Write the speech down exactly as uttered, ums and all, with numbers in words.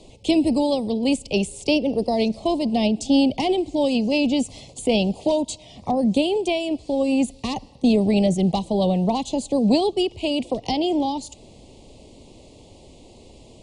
Kim Pegula released a statement regarding COVID nineteen and employee wages, saying, quote, "Our game day employees at the arenas in Buffalo and Rochester will be paid for any lost